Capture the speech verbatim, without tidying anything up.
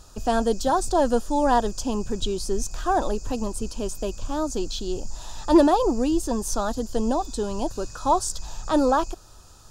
We found that just over four out of ten producers currently pregnancy test their cows each year, and the main reasons cited for not doing it were cost and lack of